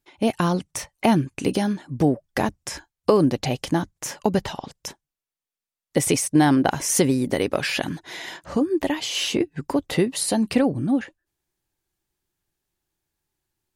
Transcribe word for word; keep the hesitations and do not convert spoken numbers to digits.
är allt äntligen bokat, undertecknat och betalt. Det sistnämnda svider i börsen. hundratjugo tusen kronor.